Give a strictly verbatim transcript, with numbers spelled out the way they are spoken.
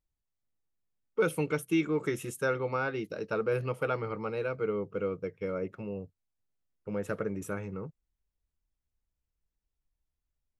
Pues fue un castigo que hiciste algo mal y, ta- y tal vez no fue la mejor manera, pero, pero te quedó ahí como, como ese aprendizaje, ¿no?